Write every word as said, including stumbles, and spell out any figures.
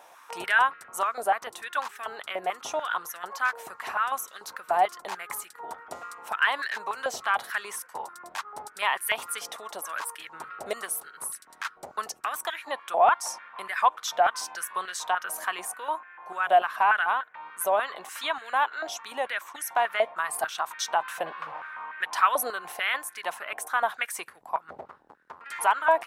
Glieder sorgen seit der Tötung von El Mencho am Sonntag für Chaos und Gewalt in Mexiko. Vor allem im Bundesstaat Jalisco. Mehr als sechzig Tote soll es geben, mindestens. Und ausgerechnet dort, in der Hauptstadt des Bundesstaates Jalisco, Guadalajara, sollen in vier Monaten Spiele der Fußball-Weltmeisterschaft stattfinden. Mit tausenden Fans, die dafür extra nach Mexiko kommen. Sandra